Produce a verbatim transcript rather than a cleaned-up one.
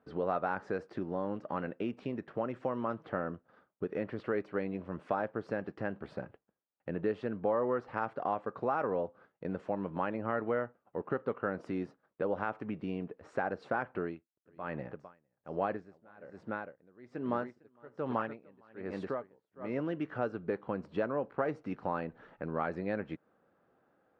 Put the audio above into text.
will have access to loans on an eighteen to twenty-four month term with interest rates ranging from five percent to ten percent. In addition, borrowers have to offer collateral in the form of mining hardware or cryptocurrencies that will have to be deemed satisfactory to Binance. And why does this matter? This matter? In the recent months, the crypto mining industry has struggled, mainly because of Bitcoin's general price decline and rising energy.